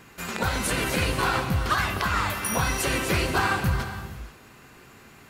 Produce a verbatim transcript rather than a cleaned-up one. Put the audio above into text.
One, two, three, four, high five. One, two, three, four.